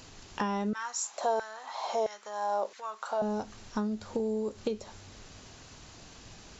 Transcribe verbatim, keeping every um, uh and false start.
I must have worked onto it.